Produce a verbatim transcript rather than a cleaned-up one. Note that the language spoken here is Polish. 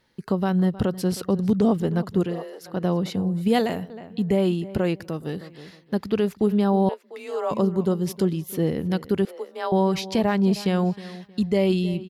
skomplikowany proces odbudowy, na który składało się wiele idei projektowych, na który wpływ miało biuro odbudowy stolicy, na który wpływ miało ścieranie się idei